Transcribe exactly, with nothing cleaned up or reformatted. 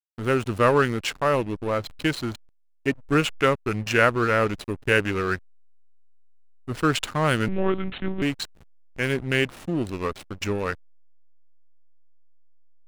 As I was devouring the child with last kisses, it brisked up and jabbered out its vocabulary. The first time in more than two weeks, and it made fools of us for joy.